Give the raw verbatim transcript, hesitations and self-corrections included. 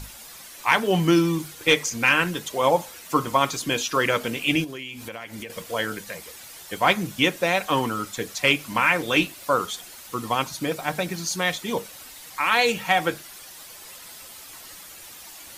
I will move picks nine to twelve for Devonta Smith straight up in any league that I can get the player to take it. If I can get that owner to take my late first for Devonta Smith, I think it's a smash deal. I have a